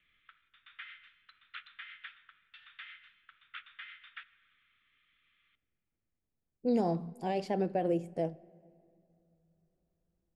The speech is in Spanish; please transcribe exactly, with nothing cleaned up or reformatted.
No, ahí ya me perdiste.